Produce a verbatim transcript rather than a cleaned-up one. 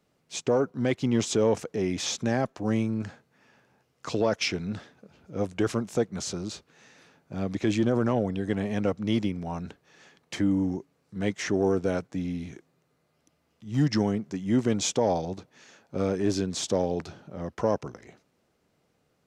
Start making yourself a snap ring collection of different thicknesses, uh, because you never know when you're going to end up needing one to make sure that the U-joint that you've installed uh, is installed uh, properly.